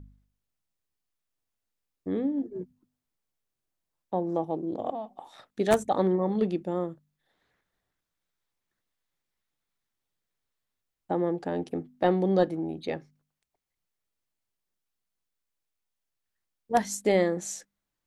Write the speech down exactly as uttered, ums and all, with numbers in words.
Hmm. Allah Allah. Biraz da anlamlı gibi ha. Tamam kankim. Ben bunu da dinleyeceğim. Last Dance.